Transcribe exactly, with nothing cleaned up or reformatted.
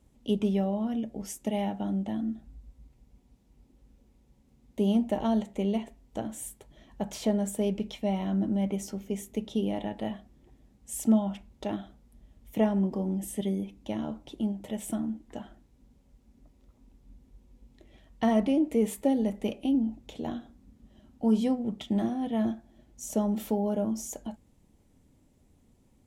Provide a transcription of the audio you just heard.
ideal och strävanden. Det är inte alltid lättast att känna sig bekväm med det sofistikerade, smarta, framgångsrika och intressanta. Är det inte istället det enkla och jordnära som får oss att